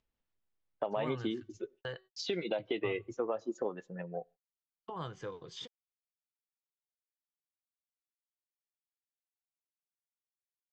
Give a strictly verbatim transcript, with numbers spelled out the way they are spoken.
あ、そうなんで毎日、す。すで、趣味だけはい。で忙しそうですね、もそうなんですよ。し